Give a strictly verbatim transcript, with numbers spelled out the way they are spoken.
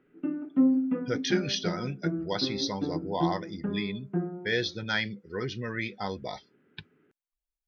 Her tombstone at Boissy-Sans-Avoir, Yvelines, bears the name Rosemary Alba.